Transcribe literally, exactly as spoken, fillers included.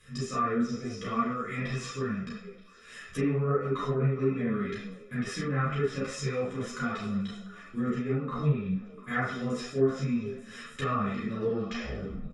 desires of his daughter and his friend. They were accordingly married, and soon after set sail for Scotland, where the young queen, as was foreseen, died in a little tomb.